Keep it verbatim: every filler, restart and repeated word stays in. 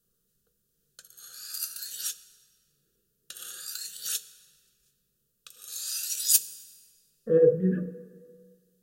Evet, bizim